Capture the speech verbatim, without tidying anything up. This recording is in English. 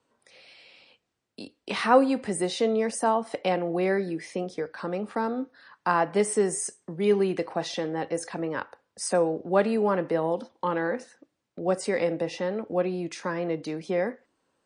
how you position yourself and where you think you're coming from, uh, this is really the question that is coming up. So what do you want to build on Earth? What's your ambition? What are you trying to do here?